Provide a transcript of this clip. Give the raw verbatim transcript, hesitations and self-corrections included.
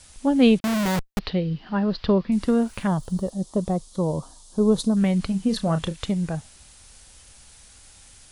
One evening after tea I was talking to a carpenter at the back door, who was lamenting his want of timber.